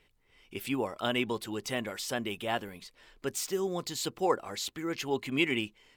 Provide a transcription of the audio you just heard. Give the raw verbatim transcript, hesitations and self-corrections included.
If you are unable to attend our Sunday gatherings, but still want to support our spiritual community,